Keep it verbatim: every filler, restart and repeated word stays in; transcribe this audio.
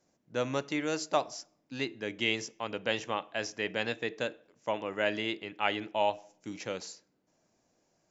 The materials stocks led the gains on the benchmark as they benefited from a rally in iron ore futures.